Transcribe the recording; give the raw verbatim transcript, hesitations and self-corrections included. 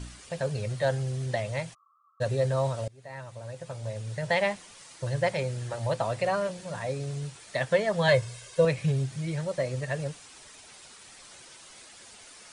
cái thử nghiệm trên đàn á, là piano hoặc là guitar hoặc là mấy cái phần mềm sáng tác á. Còn sáng tác thì mà mỗi tội cái đó lại trả phí ông ơi, tôi thì không có tiền để thử nghiệm.